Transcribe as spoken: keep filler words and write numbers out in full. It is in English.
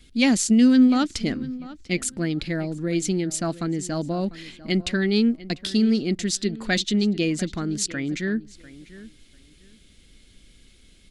Yes, knew and loved him, exclaimed Harold, raising himself on his elbow and turning a keenly interested, questioning gaze upon the stranger.